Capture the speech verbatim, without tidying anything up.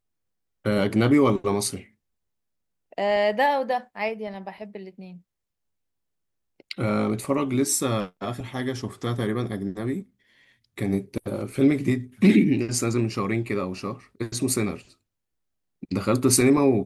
آه، أجنبي ولا مصري؟ آه ده او ده عادي، انا بحب الاتنين. آه، متفرج لسه. آخر حاجة شفتها تقريبا أجنبي كانت آه، فيلم جديد لسه نازل من شهرين كده أو شهر، اسمه سينرز. دخلت السينما